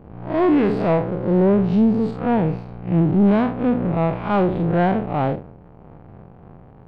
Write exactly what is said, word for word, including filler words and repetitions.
It is of the Lord Jesus Christ, and do not think about how to gratify it.